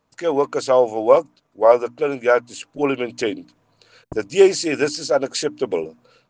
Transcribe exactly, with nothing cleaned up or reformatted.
Healthcare workers, however, worked while the clinic had its poor intent. The D A said this is unacceptable.